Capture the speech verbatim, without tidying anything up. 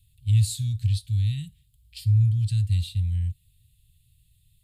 예수 그리스도의 중보자 되심을